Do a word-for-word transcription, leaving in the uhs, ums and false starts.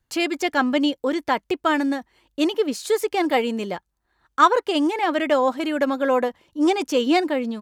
നിക്ഷേപിച്ച കമ്പനി ഒരു തട്ടിപ്പാണെന്ന് എനിക്ക് വിശ്വസിക്കാൻ കഴിയുന്നില്ല. അവർക്ക് എങ്ങനെ അവരുടെ ഓഹരി ഉടമകളോട് ഇങ്ങനെ ചെയ്യാൻ കഴിഞ്ഞു?